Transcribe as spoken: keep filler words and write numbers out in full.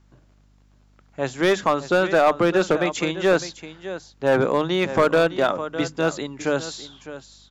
has raised concerns that operators will make changes that will only further their business interests.